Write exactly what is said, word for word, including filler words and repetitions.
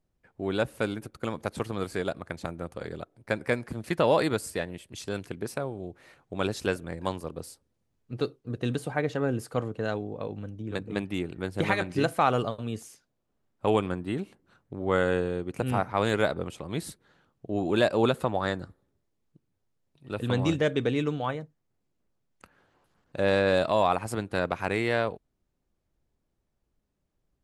واللفه اللي انت بتتكلم بتاعت الشرطه المدرسيه، لا ما كانش عندنا طاقيه، لا كان كان كان في طواقي بس يعني مش مش لازم تلبسها و... وملهاش لازمه، هي منظر بس. انتوا بتلبسوا حاجه شبه السكارف كده او او منديل من... ولا ايه؟ منديل في بنسميها حاجه منديل. بتلف على القميص. هو المنديل، وبيتلف امم. حوالين الرقبه مش القميص، و... ولا... ولفه معينه، لفه المنديل معينه. ده بيبقى ليه لون معين؟ اه آه، على حسب انت بحريه